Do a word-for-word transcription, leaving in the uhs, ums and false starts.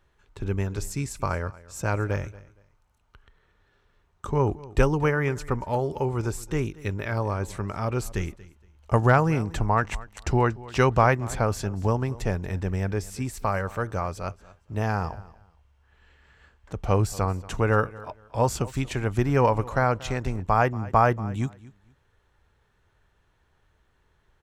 to demand a ceasefire Saturday. Quote, Delawareans from all over the state and allies from out of state are rallying to march toward Joe Biden's house in Wilmington and demand a ceasefire for Gaza now. The post on Twitter also featured a video of a crowd chanting Biden, Biden, you